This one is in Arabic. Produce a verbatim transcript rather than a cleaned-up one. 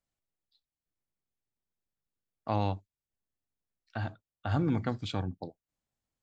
اه. أه... اهم مكان في شرم طبعا.